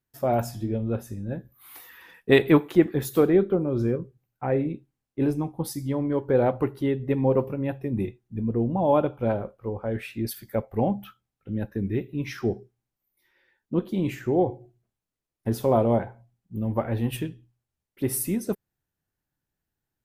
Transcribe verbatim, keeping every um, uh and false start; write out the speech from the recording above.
fácil, digamos assim, né? Eu, que, eu estourei o tornozelo, aí eles não conseguiam me operar porque demorou para me atender. Demorou uma hora para o raio-x ficar pronto para me atender e inchou. No que inchou, eles falaram, olha, não vai, a gente precisa